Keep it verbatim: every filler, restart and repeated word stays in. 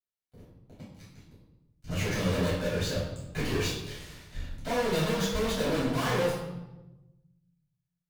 Not sure which one I like better, so pick yours. Following a hoax post that went viral